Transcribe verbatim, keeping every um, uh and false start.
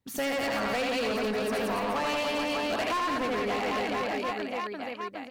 say that on the radio, but it happens every day. It happens every day.